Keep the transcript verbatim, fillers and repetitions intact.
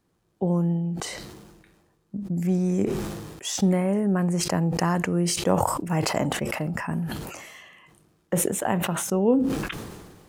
und wie schnell man sich dann dadurch doch weiterentwickeln kann. Es ist einfach so,